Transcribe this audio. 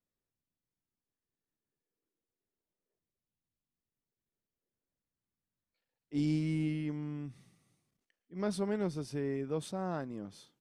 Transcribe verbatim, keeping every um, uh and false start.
Y, mm, y más o menos hace dos años.